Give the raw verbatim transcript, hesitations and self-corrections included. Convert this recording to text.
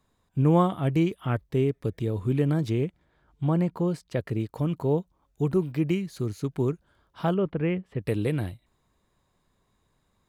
ᱱᱚᱣᱟ ᱟᱹᱰᱤ ᱟᱸᱴᱛᱮ ᱯᱟᱹᱛᱭᱟᱹᱣ ᱦᱩᱭᱞᱮᱱᱟ ᱡᱮ, ᱢᱟᱱᱮᱠᱥ ᱪᱟᱹᱠᱨᱤ ᱠᱷᱚᱱᱠᱚ ᱩᱰᱩᱠ ᱜᱤᱰᱤ ᱥᱩᱨᱥᱩᱯᱩᱨ ᱦᱟᱞᱚᱛ ᱨᱮ ᱥᱮᱴᱮᱨ ᱞᱮᱱᱟᱭ ᱾